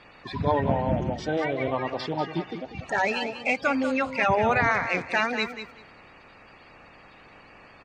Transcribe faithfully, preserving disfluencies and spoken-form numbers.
Los, los sedes de la natación artística. Ahí, estos niños que ahora están